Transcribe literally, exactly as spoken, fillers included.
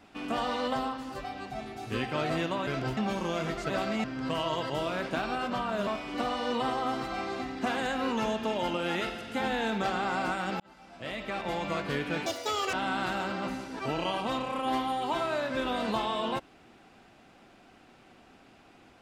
Eikä iloimu murroiksi ja nikkaa voi tämä mailattalla. Hän luotolle itkemään, eikä ota kiitekään. Hurra hurra, hoi minun laula.